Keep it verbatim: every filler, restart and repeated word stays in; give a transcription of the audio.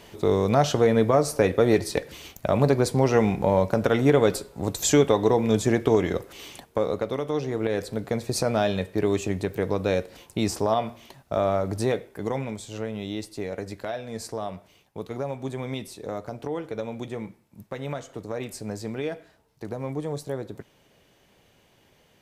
Наши военные базы стоять, поверьте, мы тогда сможем контролировать вот всю эту огромную территорию, которая тоже является многоконфессиональной, в первую очередь, где преобладает и ислам, где, к огромному сожалению, есть и радикальный ислам. Вот когда мы будем иметь контроль, когда мы будем понимать, что творится на земле, тогда мы будем выстраивать